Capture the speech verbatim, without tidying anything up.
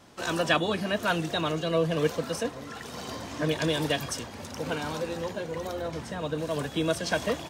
আমরা যাবো ওইখানে ত্রাণ দিতে, মানুষজন ওখানে ওয়েট করতেছে। আমি আমি আমি দেখাচ্ছি ওখানে আমাদের এই নৌকায় গরু মাল নেওয়া হচ্ছে, আমাদের মোটামুটি টিম আছে সাথে।